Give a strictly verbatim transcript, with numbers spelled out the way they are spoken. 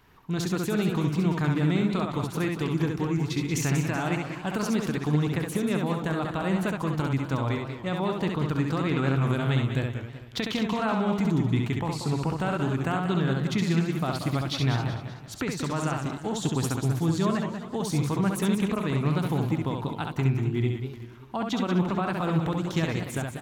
Una situazione in continuo cambiamento ha costretto leader politici e sanitari a trasmettere comunicazioni a volte all'apparenza contraddittorie e a volte contraddittorie lo erano veramente. C'è chi ancora ha molti dubbi che possono portare ad un ritardo nella decisione di farsi vaccinare, spesso basati o su questa confusione o su informazioni che provengono da fonti poco attendibili. Oggi vorremmo provare a fare un po' di chiarezza